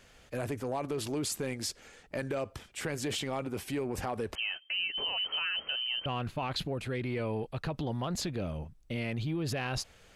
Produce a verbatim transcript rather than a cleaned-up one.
And I think a lot of those loose things end up transitioning onto the field with how they play. On Fox Sports Radio a couple of months ago, and he was asked